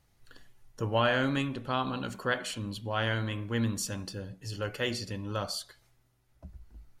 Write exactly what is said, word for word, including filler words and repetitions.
The Wyoming Department of Corrections Wyoming Women's Center is located in Lusk.